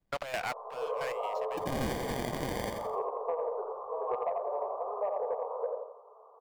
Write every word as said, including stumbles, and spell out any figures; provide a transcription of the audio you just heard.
ก็ไปอัพเพิร์กให้ใช่ไหม